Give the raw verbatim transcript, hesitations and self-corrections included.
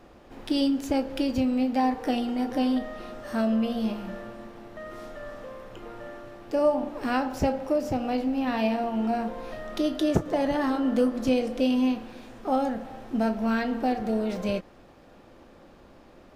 कि इन सब के जिम्मेदार कहीं ना कहीं हम ही हैं। तो आप सबको समझ में आया होगा कि किस तरह हम दुख झेलते हैं और भगवान पर दोष देते हैं।